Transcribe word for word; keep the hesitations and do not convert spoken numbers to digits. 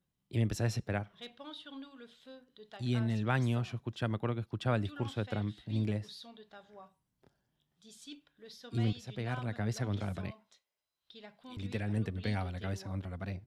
Y me empecé a desesperar. Répands sur nous le feu de ta Y en grâce el baño yo puissante. escuchaba, me acuerdo que escuchaba el Que tout discurso de l'enfer Trump en fuit au inglés son de ta voix. Dissipe le y me sommeil empecé a d'une pegar la âme cabeza contra la pared. languissante qui la Y conduit à literalmente me l'oubli pegaba de la tes cabeza lois. contra la pared.